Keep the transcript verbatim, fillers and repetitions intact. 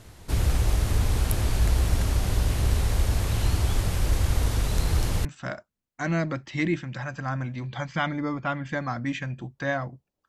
فانا بتهري في امتحانات العمل دي، وامتحانات العمل دي بقى بتعامل فيها مع بيشنت وبتاع